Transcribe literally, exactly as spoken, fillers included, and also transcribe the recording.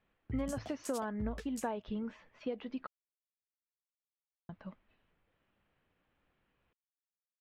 Nello stesso anno il Vikings si aggiudicò